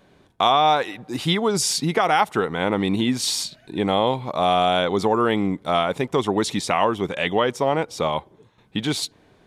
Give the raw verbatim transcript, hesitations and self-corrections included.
Uh, he was, he got after it, man. I mean, he's, you know, uh, was ordering, uh, I think those were whiskey sours with egg whites on it. So he just